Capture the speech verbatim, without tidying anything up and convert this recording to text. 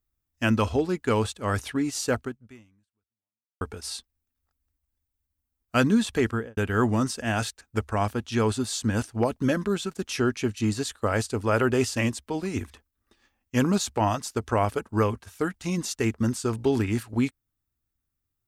and the Holy Ghost are three separate beings with purpose. A newspaper editor once asked the prophet Joseph Smith what members of the Church of Jesus Christ of Latter-day Saints believed. In response, the prophet wrote thirteen statements of belief we